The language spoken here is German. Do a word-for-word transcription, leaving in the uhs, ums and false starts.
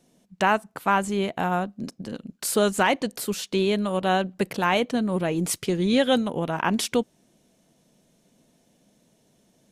da quasi äh, zur Seite zu stehen oder begleiten oder inspirieren oder anstupsen.